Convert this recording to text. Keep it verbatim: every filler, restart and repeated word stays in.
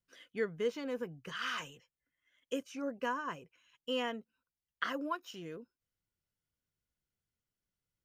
Your vision is a guide. It's your guide. And I want you